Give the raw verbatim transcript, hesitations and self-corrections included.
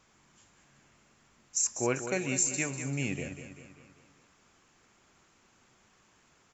сколько листьев в мире